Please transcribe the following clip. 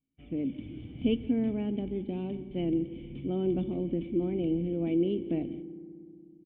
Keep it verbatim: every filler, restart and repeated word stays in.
would take her around other dogs, and lo and behold, this morning, who do I meet but